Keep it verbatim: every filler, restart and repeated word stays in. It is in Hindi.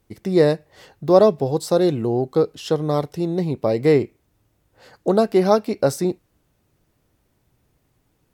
लिखती है द्वारा बहुत सारे लोग शरणार्थी नहीं पाए गए। उन्होंने कहा कि असीं